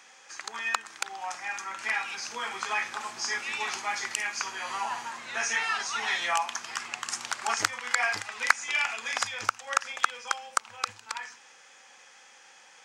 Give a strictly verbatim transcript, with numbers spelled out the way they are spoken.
Gwen for Hamburger Camp. Miss Gwen, would you like to come up and say a few words about your camp so they'll know? Let's hear from Miss Gwen, y'all. Once again, we got Alicia. Alicia is fourteen years old from Ludington High School.